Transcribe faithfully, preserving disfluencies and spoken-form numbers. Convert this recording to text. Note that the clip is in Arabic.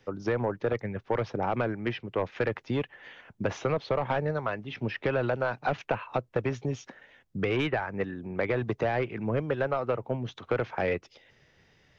زي ما قلت لك ان فرص العمل مش متوفرة كتير. بس انا بصراحة يعني انا ما عنديش مشكلة ان انا افتح حتى بيزنس بعيد عن المجال بتاعي، المهم ان انا اقدر اكون مستقر في حياتي.